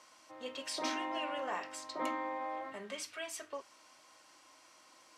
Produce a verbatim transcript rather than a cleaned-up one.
yet extremely relaxed, and this principle